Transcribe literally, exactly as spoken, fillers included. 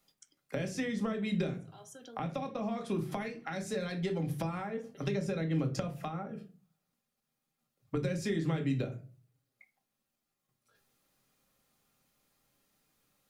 That series might be done. Also I thought the Hawks would fight. I said I'd give them five. I think I said I'd give them a tough five. But that series might be done.